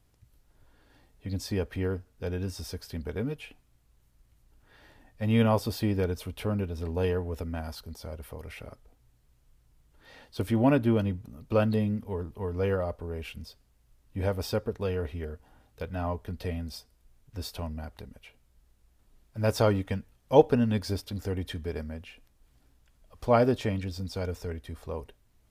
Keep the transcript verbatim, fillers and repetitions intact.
You can see up here that it is a sixteen bit image. And you can also see that it's returned it as a layer with a mask inside of Photoshop. So if you want to do any blending or, or layer operations, you have a separate layer here that now contains this tone mapped image. And that's how you can open an existing thirty-two bit image, apply the changes inside of thirty-two float,